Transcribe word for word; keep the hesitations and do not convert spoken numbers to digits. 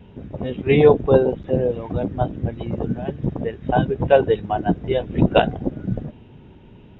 El río puede ser el hogar más meridional del hábitat del manatí africano.